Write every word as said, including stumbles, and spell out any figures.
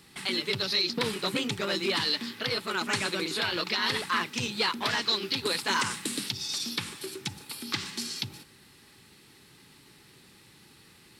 En el ciento seis punto cinco del dial, Radio Zona Franca, tu emisora local, aquí y ahora contigo está.